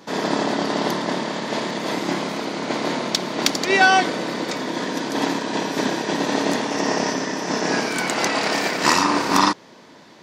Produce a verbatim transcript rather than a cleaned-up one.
Leon!